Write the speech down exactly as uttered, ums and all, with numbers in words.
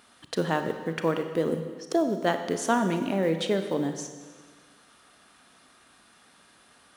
"To have it," retorted Billy, still with that disarming, airy cheerfulness.